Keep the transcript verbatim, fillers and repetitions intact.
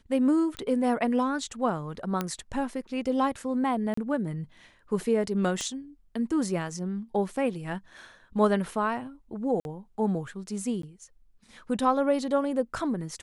They moved in their enlarged world amongst perfectly delightful men and women who feared emotion, enthusiasm, or failure more than fire, war, or mortal disease, who tolerated only the commonest